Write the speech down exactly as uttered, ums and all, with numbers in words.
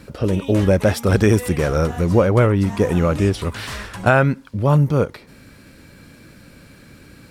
pulling all their best ideas together. Where are you getting your ideas from? Um, one book.